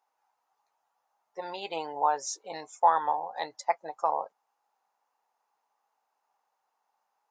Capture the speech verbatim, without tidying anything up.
The meeting was informal and technical.